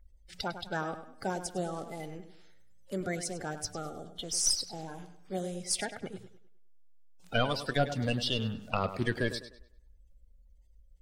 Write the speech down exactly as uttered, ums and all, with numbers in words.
we've talked about God's will, and embracing God's will just uh, really struck me. I almost forgot to mention uh, Peter Craig's